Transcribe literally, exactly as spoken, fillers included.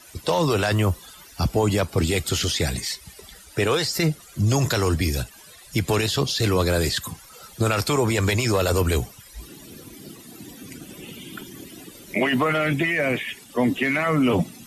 todo el año apoya proyectos sociales, pero este nunca lo olvida y por eso se lo agradezco. Don Arturo, bienvenido a la W. Muy buenos días. ¿Con quién hablo?